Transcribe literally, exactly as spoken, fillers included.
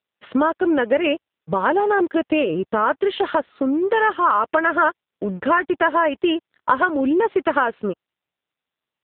अस्माकं नगरे बालानां कृते एतादृशः सुन्दरः आपणः उद्घाटितः इति अहम् उल्लसितः अस्मि।